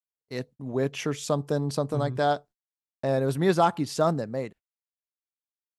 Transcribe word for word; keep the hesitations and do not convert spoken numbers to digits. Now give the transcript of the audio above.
It Witch or something, something mm-hmm. like that. And it was Miyazaki's son that made it.